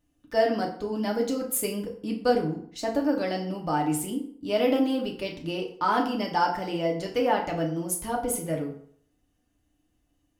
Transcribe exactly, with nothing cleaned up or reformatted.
ಕರ್ ಮತ್ತು ನವಜೋತ್ ಸಿಂಗ್ ಇಬ್ಬರೂ ಶತಕಗಳನ್ನು ಬಾರಿಸಿ ಎರಡನೇ ವಿಕೆಟ್‌ಗೆ ಆಗಿನ ದಾಖಲೆಯ ಜೊತೆಯಾಟವನ್ನು ಸ್ಥಾಪಿಸಿದರು.